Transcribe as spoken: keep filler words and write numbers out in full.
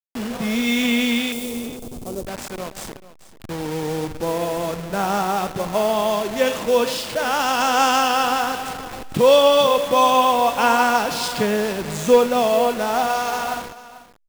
حالا دست راست تو با لبهای خشکت، تو با اشک زلالت